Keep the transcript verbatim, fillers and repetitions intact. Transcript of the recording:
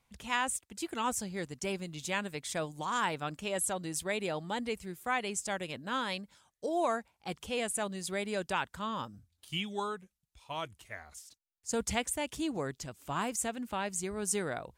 Podcast, but you can also hear the Dave and Dujanovic Show live on K S L News Radio Monday through Friday starting at nine or at K S L news radio dot com. Keyword podcast. So text that keyword to five seven five zero zero.